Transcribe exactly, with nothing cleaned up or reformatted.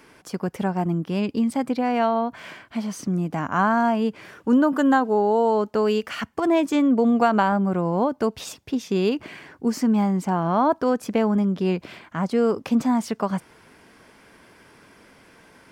지고 들어가는 길 인사드려요 하셨습니다. 아, 이 운동 끝나고 또 이 가뿐해진 몸과 마음으로 또 피식피식 웃으면서 또 집에 오는 길 아주 괜찮았을 것 같습니다.